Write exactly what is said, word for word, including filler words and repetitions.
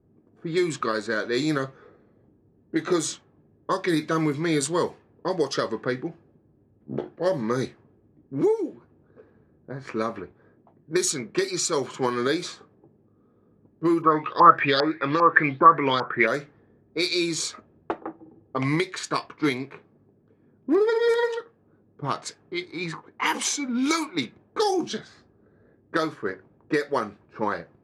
for you guys out there, you know, because I get it done with me as well. I watch other people. Pardon me. Woo! That's lovely. Listen, get yourselves one of these. Brewdog I P A, American Double I P A. It is a mixed up drink, but it is absolutely gorgeous. Go for it. Get one. Try it.